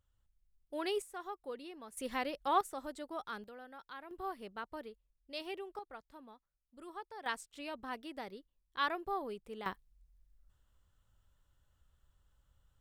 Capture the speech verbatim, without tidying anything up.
ଉଣେଇଶଶହ କୋଡ଼ିଏ ମସିହାରେ ଅସହଯୋଗ ଆନ୍ଦୋଳନ ଆରମ୍ଭ ହେବା ପରେ ନେହେରୁଙ୍କ ପ୍ରଥମ ବୃହତ ରାଷ୍ଟ୍ରୀୟ ଭାଗିଦାରୀ ଆରମ୍ଭ ହୋଇଥିଲା ।